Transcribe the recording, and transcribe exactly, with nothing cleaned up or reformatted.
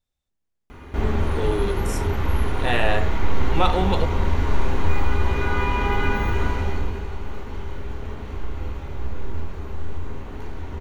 Putz. É. Uma, uma...